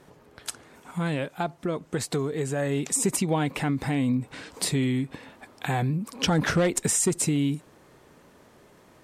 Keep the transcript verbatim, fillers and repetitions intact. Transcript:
Hi, AdBlock Bristol is a citywide campaign to um, try and create a city